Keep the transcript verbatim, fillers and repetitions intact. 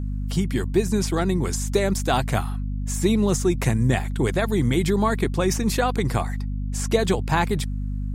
Keep your business running with Stamps dot com. Seamlessly connect with every major marketplace and shopping cart. Schedule package